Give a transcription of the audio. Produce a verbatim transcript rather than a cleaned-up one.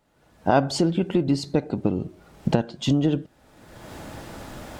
Absolutely despicable, that ginger...